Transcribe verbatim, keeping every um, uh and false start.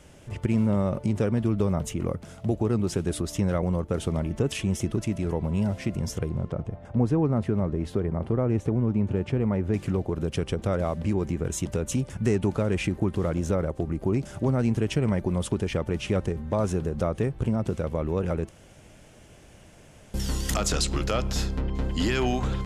prin intermediul donațiilor, bucurându-se de susținerea unor personalități și instituții din România și din străinătate. Muzeul Național de Istorie Naturală este unul dintre cele mai vechi locuri de cercetare a biodiversității, de educare și culturalizare a publicului, una dintre cele mai cunoscute și apreciate baze de date prin atâtea valori ale... Ați ascultat Eu